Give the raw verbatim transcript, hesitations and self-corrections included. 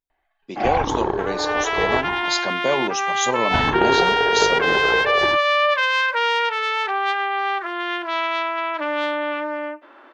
Piqueu els dos rovells que us queden, escampeu-los per sobre la maionesa i serviu.